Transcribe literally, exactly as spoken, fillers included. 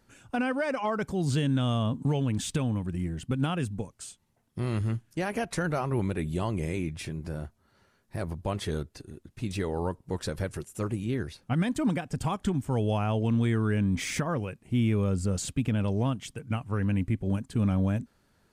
And I read articles in uh, Rolling Stone over the years, but not his books. Mm-hmm. Yeah, I got turned on to him at a young age and uh, have a bunch of t- P J O'Rourke books I've had for thirty years. I met him and got to talk to him for a while when we were in Charlotte. He was uh, speaking at a lunch that not very many people went to, and I went.